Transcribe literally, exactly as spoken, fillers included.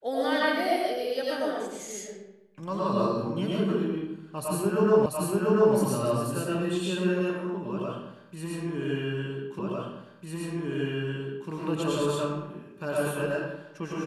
Onlar bile e, yapamamış düşüşü. Allah Allah. Niye böyle? Aslında böyle olmaz. Aslında böyle olması lazım. Mesela benim iş yerimde kurul var. Bizim e, kurul var. Bizim e, kurumda çalışan personel, çocuk